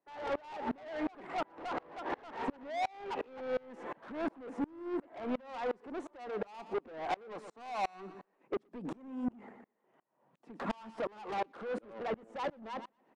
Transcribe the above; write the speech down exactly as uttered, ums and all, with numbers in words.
is Christmas Eve, and you know, I was going to start it off with a, a little song. It's beginning to cost a lot like Christmas, but I decided not